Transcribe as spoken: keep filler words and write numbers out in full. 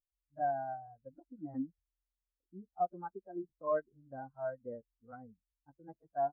the the document is automatically stored in the hard disk drive. Ato na siya sa